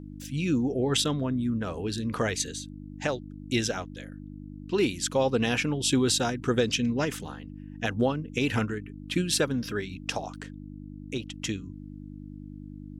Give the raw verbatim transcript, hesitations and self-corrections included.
If you or someone you know is in crisis, help is out there. Please call the National Suicide Prevention Lifeline at one eight hundred two seven three talk eight two.